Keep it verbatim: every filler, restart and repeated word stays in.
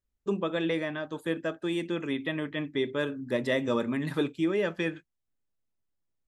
तुम पकड़ ले गए ना, तो फिर तब तो ये तो रिटर्न रिटर्न पेपर चाहे गवर्नमेंट लेवल की हो या फिर